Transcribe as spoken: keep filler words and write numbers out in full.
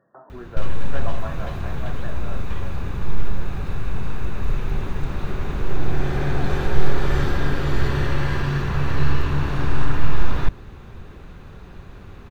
with a friend of mine, like I, I met her.